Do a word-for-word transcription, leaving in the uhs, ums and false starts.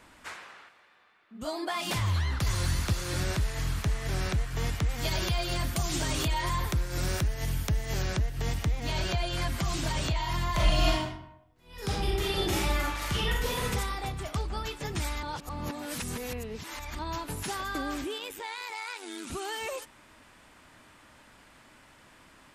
Bomba ya. Ya ya ya bomba ya. Ya ya ya bomba ya. Look at me now. 이렇게 나한테 오고 있잖아. 어쩔 없어. 우리 사랑은 불.